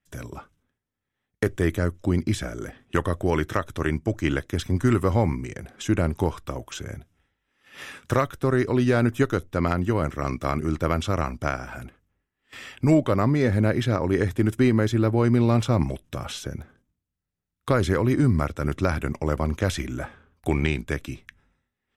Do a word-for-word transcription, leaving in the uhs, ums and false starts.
suunnitella. Ettei käy kuin isälle, joka kuoli traktorin pukille kesken kylvöhommien, sydänkohtaukseen. Traktori oli jäänyt jököttämään joen rantaan yltävän saran päähän. Nuukana miehenä isä oli ehtinyt viimeisillä voimillaan sammuttaa sen. Kai se oli ymmärtänyt lähdön olevan käsillä, kun niin teki.